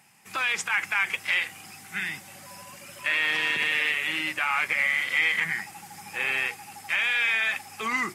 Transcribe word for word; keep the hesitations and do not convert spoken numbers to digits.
To jest tak, tak, e, hmm, e, tak, e, e, e, e, u.